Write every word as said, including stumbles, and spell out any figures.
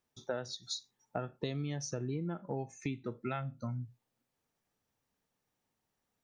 crustáceos, artemia salina o fitoplancton.